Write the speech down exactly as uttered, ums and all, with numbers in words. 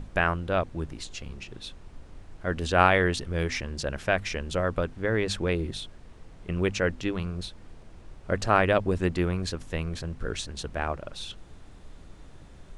bound up with these changes. Our desires, emotions, and affections are but various ways in which our doings are tied up with the doings of things and persons about us.